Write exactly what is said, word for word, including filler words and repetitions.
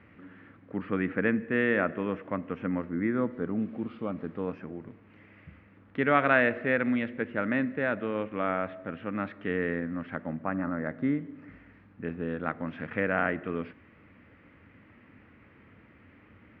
Curso diferente a todos cuantos hemos vivido, pero un curso ante todo seguro. Quiero agradecer muy especialmente a todas las personas que nos acompañan hoy aquí, desde la consejera y todos